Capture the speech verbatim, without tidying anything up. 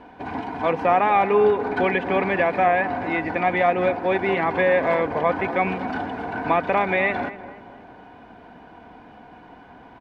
और सारा आलू कोल्ड स्टोर में जाता है। ये जितना भी आलू है, कोई भी यहाँ पे बहुत ही कम मात्रा में